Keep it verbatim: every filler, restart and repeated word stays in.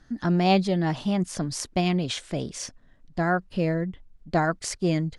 Imagine a handsome Spanish face, dark-haired, dark-skinned,